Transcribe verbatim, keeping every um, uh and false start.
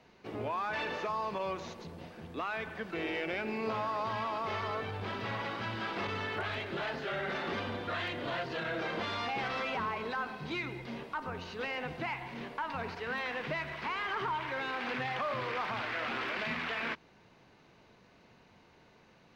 Why, it's almost like being in love. Frank Lesser, Frank Lesser. Harry, I love you. A bushel and a peck, a bushel and a peck, and a hug around the neck. Oh, a hug around the neck.